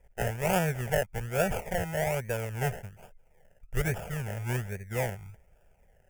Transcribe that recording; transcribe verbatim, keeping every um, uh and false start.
and rises up and rests on Arda and listens. Pretty soon he hears it again.